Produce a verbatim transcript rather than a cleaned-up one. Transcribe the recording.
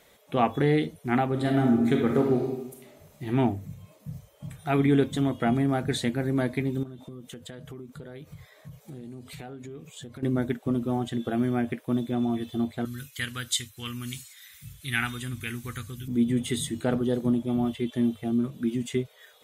તો આપણે નાણાં બજારના મુખ્ય ઘટકો એમાં આ વિડીયો લેક્ચરમાં પ્રાઇમરી માર્કેટ, સેકન્ડરી માર્કેટની તમને ચર્ચા થોડી કરાવી, એનો ખ્યાલ જોયો. સેકન્ડરી માર્કેટ કોને કહેવામાં આવે છે અને પ્રાઇમરી માર્કેટ કોને કહેવામાં આવે છે તેનો ખ્યાલ મળ્યો. ત્યારબાદ છે કોલ મની, એ નાણાં બજારનું પહેલું ઘટક હતું. બીજું છે સ્વીકાર બજાર કોને કહેવામાં આવે છે તેનો ખ્યાલ મળ્યો. બીજું છે